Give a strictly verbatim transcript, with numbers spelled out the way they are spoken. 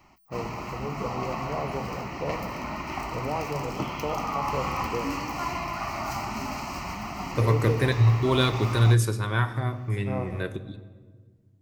أو الحموضة هي معظم الأخطاء، ومعظم الأخطاء حصلت. انت إيه فكرتني بمقولة كنت انا لسه سامعها من اه